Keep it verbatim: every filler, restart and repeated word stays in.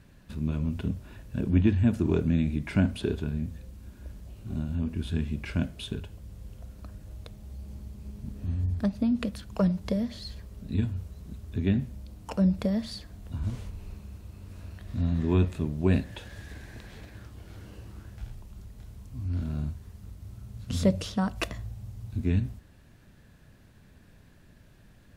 For the moment, and uh, we did have the word meaning he traps it, I think. Uh, how would you say he traps it? I think it's Qantas. Yeah. Again? Qantas. Uh-huh. Uh, the word for wet. Uh, Sitlak. Again?